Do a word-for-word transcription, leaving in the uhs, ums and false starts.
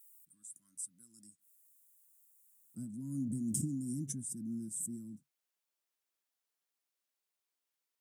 responsibility. I've long been keenly interested in this field.